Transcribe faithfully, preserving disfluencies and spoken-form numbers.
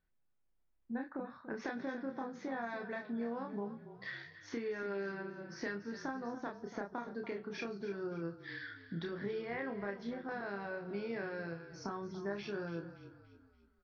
D'accord. Ça me fait un peu penser à Black Mirror. Bon, c'est euh, c'est un peu ça, non? Ça, ça part de quelque chose de, de réel, on va dire, euh, mais euh, ça envisage. euh,